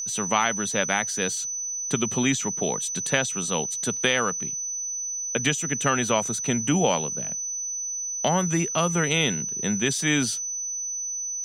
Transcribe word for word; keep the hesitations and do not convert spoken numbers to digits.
survivors have access to the police reports, to test results, to therapy. A district attorney's office can do all of that. On the other end, and this is